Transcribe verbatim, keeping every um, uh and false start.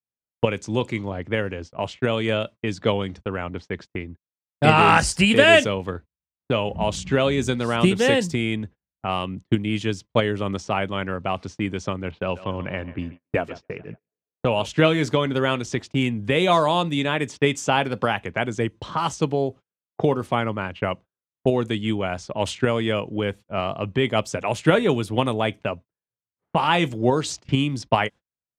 but it's looking like, there it is, Australia is going to the round of sixteen. It ah, is, Steven! It is over. So Australia's in the round Steven. of sixteen. Um, Tunisia's players on the sideline are about to see this on their cell phone and be devastated. So Australia is going to the round of sixteen. They are on the United States side of the bracket. That is a possible quarterfinal matchup for the U S. Australia with uh, a big upset. Australia was one of like the five worst teams by